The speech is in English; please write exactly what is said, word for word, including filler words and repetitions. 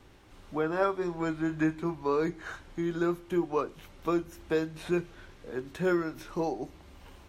When Alvin was a little boy, he loved to watch Bud Spencer and Terence Hall.